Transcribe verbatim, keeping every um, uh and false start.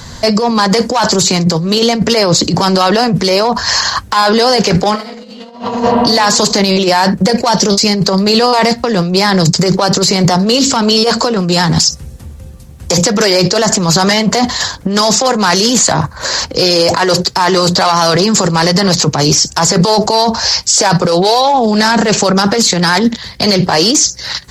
más de cuatrocientos mil empleos, y cuando hablo de empleo hablo de que pone la sostenibilidad de cuatrocientos mil hogares colombianos, de cuatrocientas mil familias colombianas. Este proyecto lastimosamente no formaliza eh, a los a los trabajadores informales de nuestro país. Hace poco se aprobó una reforma pensional en el país